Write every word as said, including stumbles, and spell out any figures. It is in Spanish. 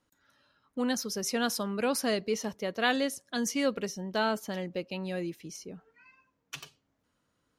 Una sucesión asombrosa de piezas teatrales han sido presentadas en el pequeño edificio.